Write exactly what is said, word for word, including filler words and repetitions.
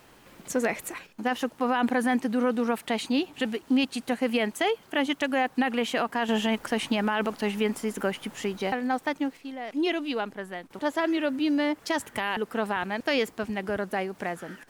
co zechce. Zawsze kupowałam prezenty dużo, dużo wcześniej, żeby mieć ich trochę więcej, w razie czego jak nagle się okaże, że ktoś nie ma albo ktoś więcej z gości przyjdzie. Ale na ostatnią chwilę nie robiłam prezentu. Czasami robimy ciastka lukrowane. To jest pewnego rodzaju prezent.